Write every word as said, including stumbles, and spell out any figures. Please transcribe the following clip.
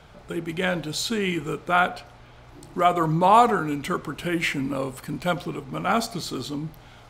They began to see that that rather modern interpretation of contemplative monasticism